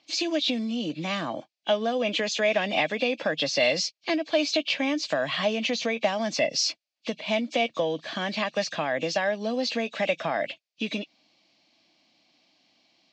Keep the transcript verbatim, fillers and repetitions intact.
See what you need now. A low interest rate on everyday purchases and a place to transfer high interest rate balances. The PenFed Gold Contactless Card is our lowest rate credit card. You can